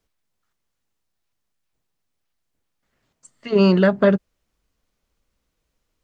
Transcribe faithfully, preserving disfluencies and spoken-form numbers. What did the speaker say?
Sí, la parte